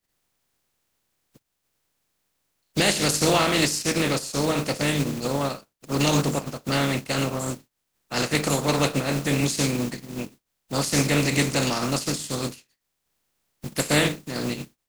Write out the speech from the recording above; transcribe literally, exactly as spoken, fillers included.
ماشي، بس هو عامل السر، بس هو انت فاهم اللي هو رونالدو برضك مهما كان رونالدو. على فكرة هو برضك مقدم موسم موسم جامدة جدا مع النصر السعودي. انت فاهم يعني.